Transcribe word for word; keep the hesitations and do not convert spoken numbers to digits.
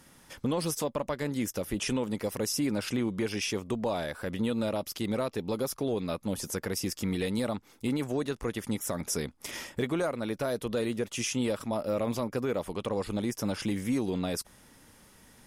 Множество пропагандистов и чиновников России нашли убежище в Дубае. Объединенные Арабские Эмираты благосклонно относятся к российским миллионерам и не вводят против них санкции. Регулярно летает туда лидер Чечни Ахма... Рамзан Кадыров, у которого журналисты нашли виллу на